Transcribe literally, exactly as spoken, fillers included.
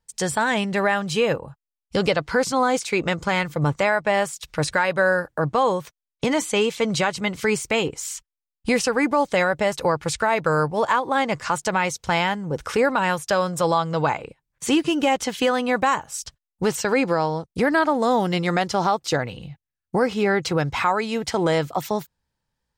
designed around you. You'll get a personalized treatment plan from a therapist, prescriber, or both in a safe and judgment-free space. Your Cerebral therapist or prescriber will outline a customized plan with clear milestones along the way, so you can get to feeling your best. With Cerebral, you're not alone in your mental health journey. We're here to empower you to live a full